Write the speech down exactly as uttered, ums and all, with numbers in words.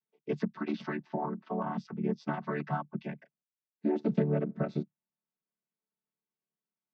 It's a pretty straightforward philosophy. It's not very complicated. Here's the thing that impresses